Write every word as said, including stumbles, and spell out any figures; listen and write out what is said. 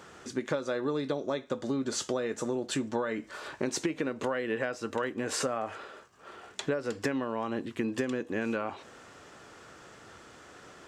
It's because I really don't like the blue display. It's a little too bright. And speaking of bright, it has the brightness, uh, it has a dimmer on it. You can dim it and uh,